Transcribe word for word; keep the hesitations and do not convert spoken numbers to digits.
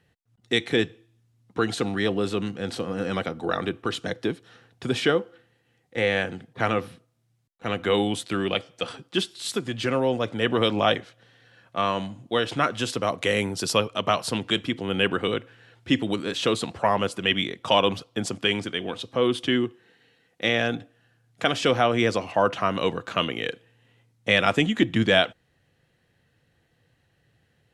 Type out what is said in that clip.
it could bring some realism and so and like a grounded perspective to the show, and kind of kind of goes through like the just, just like the general like neighborhood life, um, where it's not just about gangs. It's like about some good people in the neighborhood, people with that show some promise that maybe it caught them in some things that they weren't supposed to, and kind of show how he has a hard time overcoming it. And I think you could do that.